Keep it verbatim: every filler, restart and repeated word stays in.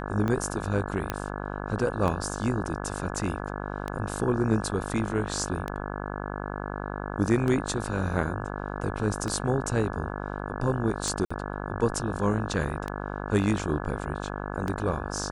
in the midst of her grief, had at last yielded to fatigue and fallen into a feverish sleep. Within reach of her hand they placed a small table upon which stood a bottle of orangeade, her usual beverage, and a glass.